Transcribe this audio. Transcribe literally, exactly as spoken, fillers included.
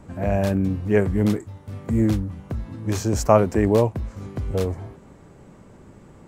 and yeah, you you this has started to do well. So